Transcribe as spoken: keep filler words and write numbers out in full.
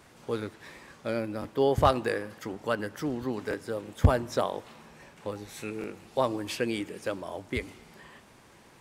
或者呃多方的主观的注入的这种穿凿，或者是望文生义的这毛病。